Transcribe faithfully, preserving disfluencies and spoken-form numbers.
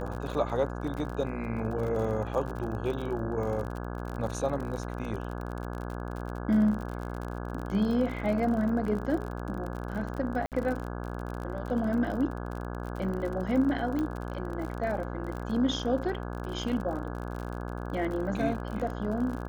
هتخلق حاجات كتير جدا وحقد وغل ونفسنا من ناس كتير. مم. دي حاجة مهمة جدا، وهختم بقى كده بنقطة مهمة قوي، ان مهم قوي انك تعرف ان التيم الشاطر بيشيل بعضه. يعني مثلا اكيد انت في يوم